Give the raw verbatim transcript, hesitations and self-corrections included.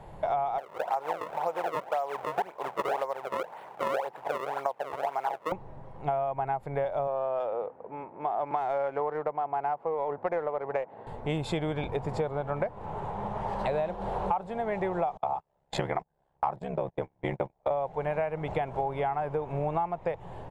Arvin Mahodaya Vidin ഉൾപ്പെടെയുള്ളവരുടെ മനാഫും മനാഫിൻ്റെ ലോറിയുടെ മനാഫ് ഉൾപ്പെടെയുള്ളവർ ഇവിടെ ഈ ശിരൂരിൽ എത്തിച്ചേർന്നിട്ടുണ്ട്. ഏതായാലും അർജുന് വേണ്ടിയുള്ള ക്ഷമിക്കണം അർജുൻ ദൗത്യം വീണ്ടും പുനരാരംഭിക്കാൻ പോവുകയാണ്. ഇത് മൂന്നാമത്തെ